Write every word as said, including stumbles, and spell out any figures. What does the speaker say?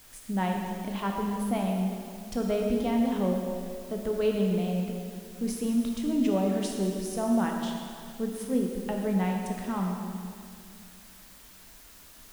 Night it happened the same, till they began to hope that the waiting maid, who seemed to enjoy her sleep so much, would sleep every night to come.